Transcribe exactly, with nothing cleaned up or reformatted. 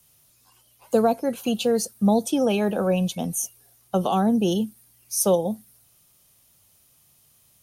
The record features multi-layered arrangements of R and B, soul.